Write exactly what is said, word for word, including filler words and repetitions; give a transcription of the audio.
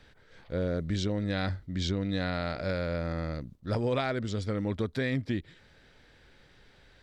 eh, bisogna, bisogna eh, lavorare, bisogna stare molto attenti.